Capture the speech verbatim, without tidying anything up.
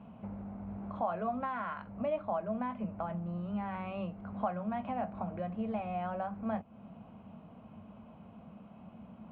ขอล่วงหน้าไม่ได้ขอล่วงหน้าถึงตอนนี้ไงขอล่วงหน้าแค่แบบของเดือนที่แล้วแล้วมัน